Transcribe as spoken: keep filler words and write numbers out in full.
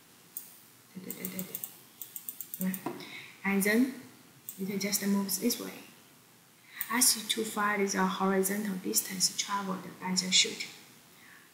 And then you can just move this way. Ask you to find the horizontal distance traveled by the chute.